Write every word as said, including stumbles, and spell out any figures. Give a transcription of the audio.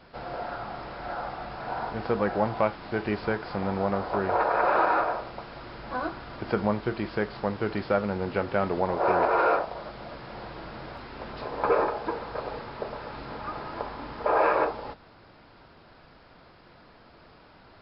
It said like one fifty-six and then one oh three. Huh? It said one fifty-six, one fifty-seven, and then jumped down to one oh three.